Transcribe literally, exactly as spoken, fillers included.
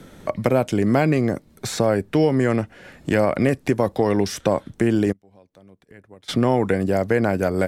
Bradley Manning sai tuomion ja nettivakoilusta pilliin puhaltanut Edward Snowden jää Venäjälle.